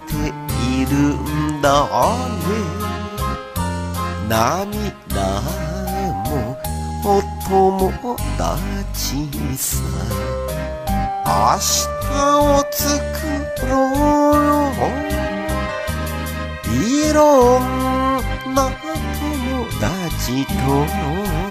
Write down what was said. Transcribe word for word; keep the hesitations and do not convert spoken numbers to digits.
ているんだね。涙もお友達さ、明日を作ろうよ。いろんな友達と